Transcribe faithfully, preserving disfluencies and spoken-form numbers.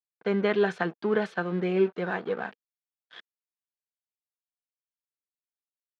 tender las alturas a donde Él te va a llevar.